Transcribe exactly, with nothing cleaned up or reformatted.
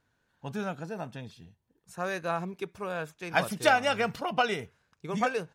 어떻게 생각하세요, 남창희 씨? 사회가 함께 풀어야 할 숙제인 것 같아요. 숙제 아니야, 그냥 풀어 빨리. 이건 이게... 빨리